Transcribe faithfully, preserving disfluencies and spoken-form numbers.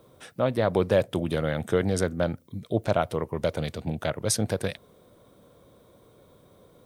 Nagyjából dettó ugyanolyan környezetben operátorokról betanított munkáról beszélünk, tehát